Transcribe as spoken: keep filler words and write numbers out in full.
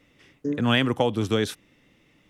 Eu não lembro qual dos dois